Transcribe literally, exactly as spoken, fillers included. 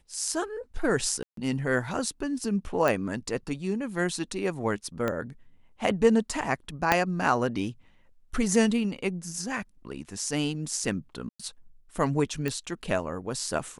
Some person in her husband's employment at the University of Würzburg had been attacked by a malady presenting exactly the same symptoms from which Mister Keller was suffering.